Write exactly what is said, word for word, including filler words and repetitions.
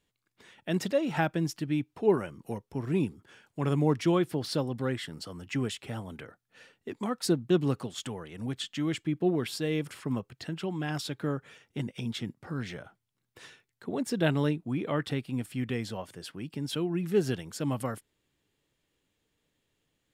And today happens to be Purim, or Purim, one of the more joyful celebrations on the Jewish calendar. It marks a biblical story in which Jewish people were saved from a potential massacre in ancient Persia. Coincidentally, we are taking a few days off this week, and so revisiting some of our